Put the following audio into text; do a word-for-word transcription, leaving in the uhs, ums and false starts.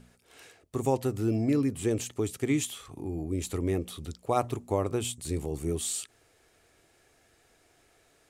Por volta de mil e duzentos depois de Cristo, o instrumento de quatro cordas desenvolveu-se.